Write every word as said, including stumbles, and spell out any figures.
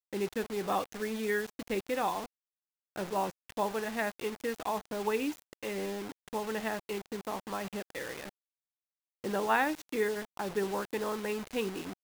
and it took me about three years to take it off. I've lost twelve and a half inches off my waist and twelve and a half inches off my hip area. In the last year, I've been working on maintaining